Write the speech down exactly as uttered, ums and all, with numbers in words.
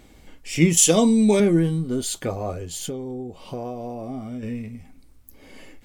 She's somewhere in the sky so high.